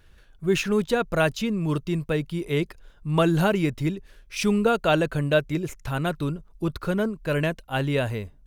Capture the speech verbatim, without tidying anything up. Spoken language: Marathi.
विष्णूच्या प्राचीन मूर्तींपैकी एक मल्हार येथील शुंगा कालखंडातील स्थानातून उत्खनन करण्यात आली आहे.